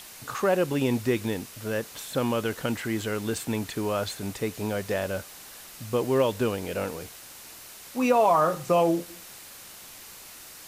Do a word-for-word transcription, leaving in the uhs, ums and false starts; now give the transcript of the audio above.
incredibly indignant that some other countries are listening to us and taking our data, but we're all doing it, aren't we? We are, though